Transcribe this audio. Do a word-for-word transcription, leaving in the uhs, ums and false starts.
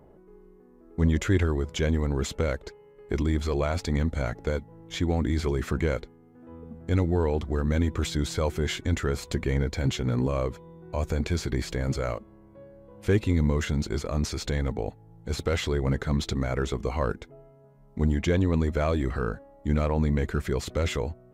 When you treat her with genuine respect, it leaves a lasting impact that she won't easily forget. In a world where many pursue selfish interests to gain attention and love, authenticity stands out. Faking emotions is unsustainable, especially when it comes to matters of the heart. When you genuinely value her, you not only make her feel special,